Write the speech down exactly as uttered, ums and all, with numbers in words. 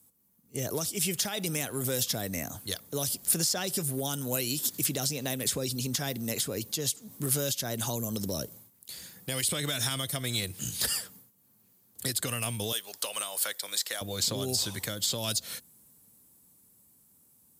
Yeah, like if you've traded him out, reverse trade now. Yeah. Like for the sake of one week, if he doesn't get named next week and you can trade him next week, just reverse trade and hold on to the bloke. Now, we spoke about Hammer coming in. It's got an unbelievable domino effect on this Cowboys side and Supercoach sides.